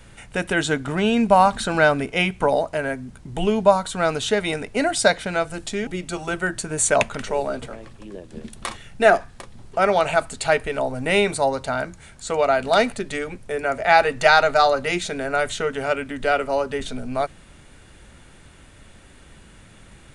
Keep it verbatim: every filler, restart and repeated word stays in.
that there's a green box around the April and a blue box around the Chevy, and the intersection of the two be delivered to the cell Control Enter. Now, I don't want to have to type in all the names all the time. So what I'd like to do, and I've added data validation, and I've showed you how to do data validation in